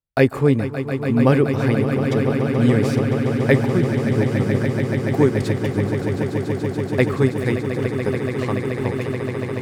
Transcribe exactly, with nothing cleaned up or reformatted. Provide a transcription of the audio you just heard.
ꯑꯩꯈꯣꯏꯅ ꯃꯔꯨꯞ ꯍꯥꯏꯅ ꯀꯧꯖꯕ ꯃꯤꯑꯣꯏꯁꯤꯡ ꯑꯩꯈꯣꯏꯕꯨ ꯍꯨꯟꯗꯣꯛꯄꯤꯕꯒꯤ ꯀꯣꯏꯕ ꯆꯠꯈꯤꯕꯅꯤ꯫ ꯑꯩꯈꯣꯏ ꯀꯩ